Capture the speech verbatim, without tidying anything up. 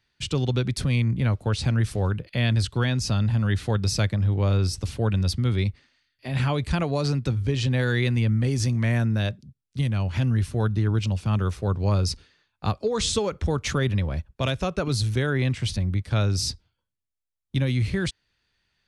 a little bit between, you know, of course, Henry Ford and his grandson, Henry Ford the Second, who was the Ford in this movie, and how he kind of wasn't the visionary and the amazing man that, you know, Henry Ford, the original founder of Ford, was, uh, or so it portrayed anyway. But I thought that was very interesting because, you know, you hear